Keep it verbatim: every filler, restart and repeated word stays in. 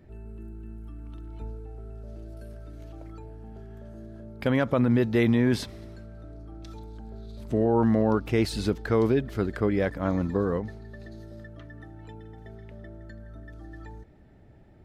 Coming up on the midday news, four more cases of COVID for the Kodiak Island Borough.